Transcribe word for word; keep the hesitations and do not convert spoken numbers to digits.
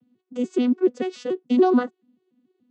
The same protection in Oman.